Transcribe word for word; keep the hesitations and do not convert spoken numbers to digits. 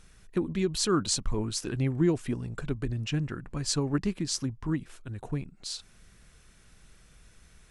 It would be absurd to suppose that any real feeling could have been engendered by so ridiculously brief an acquaintance.